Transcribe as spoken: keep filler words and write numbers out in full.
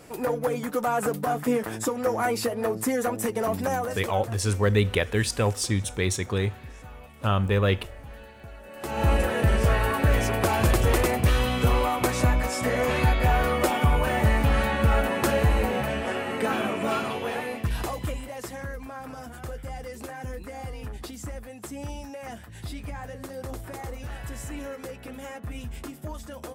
No way you could rise above here. So no, I ain't shedding no tears. I'm taking off now. Let's they all this is where they get their stealth suits basically. Um they like seventeen now, she got a little fatty. To see her make him happy, he forced her